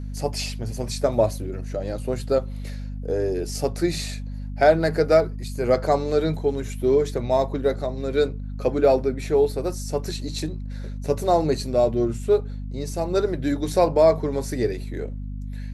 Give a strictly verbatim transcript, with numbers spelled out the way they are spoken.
satış, mesela satıştan bahsediyorum şu an. Yani sonuçta e, satış her ne kadar işte rakamların konuştuğu, işte makul rakamların kabul aldığı bir şey olsa da satış için, satın alma için daha doğrusu insanların bir duygusal bağ kurması gerekiyor.